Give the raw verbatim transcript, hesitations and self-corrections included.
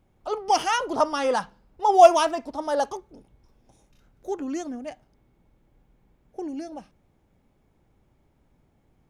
แล้วมาห้ามกูทำไมล่ะมาโวยวายใส่กูทำไมล่ะก็พูดรู้เรื่องไหมเนี่ยพูดรู้เรื่องป่ะ